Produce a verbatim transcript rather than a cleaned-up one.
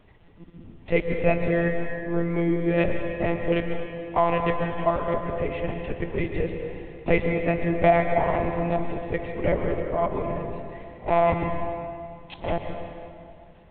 Take the sensor, remove it, and put it on a different part of the patient, typically just placing the sensor back on for them to fix whatever the problem is. Um,